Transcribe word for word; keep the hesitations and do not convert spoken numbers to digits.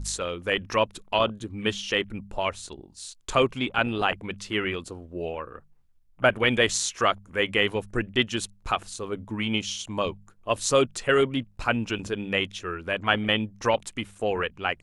So they dropped odd, misshapen parcels, totally unlike materials of war. But when they struck, they gave off prodigious puffs of a greenish smoke, of so terribly pungent a nature that my men dropped before it like